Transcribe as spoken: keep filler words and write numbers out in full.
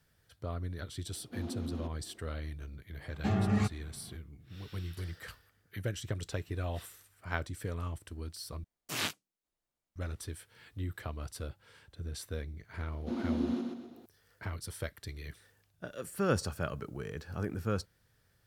But I mean, actually, just in terms of eye strain and you know headaches, dizziness, when you when you eventually come to take it off, how do you feel afterwards? I'm a relative newcomer to to this thing. How how how it's affecting you? At first, I felt a bit weird. I think the first